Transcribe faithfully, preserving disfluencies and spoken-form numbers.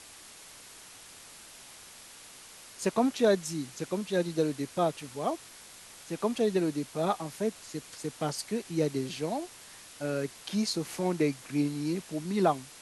C'est comme tu as dit, c'est comme tu as dit dès le départ, tu vois. C'est comme tu as dit dès le départ, en fait, c'est parce qu'il y a des gens euh, qui se font des greniers pour mille ans.